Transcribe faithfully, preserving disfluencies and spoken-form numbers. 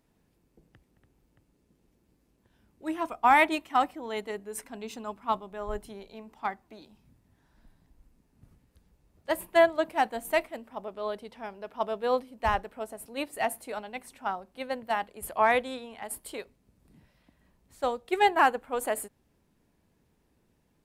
We have already calculated this conditional probability in part B. Let's then look at the second probability term, the probability that the process leaves S two on the next trial, given that it's already in S two. So given that the process is